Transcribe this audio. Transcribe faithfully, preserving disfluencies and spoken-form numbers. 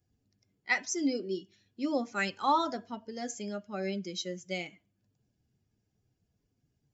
Absolutely, you will find all the popular Singaporean dishes there.